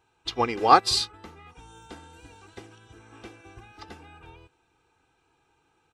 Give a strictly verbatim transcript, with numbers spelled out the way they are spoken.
twenty watts.